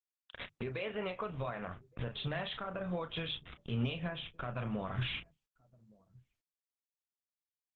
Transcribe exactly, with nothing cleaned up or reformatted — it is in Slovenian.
Ljubezen je kot vojna. Začneš, kadar hočeš in nehaš, kadar moraš.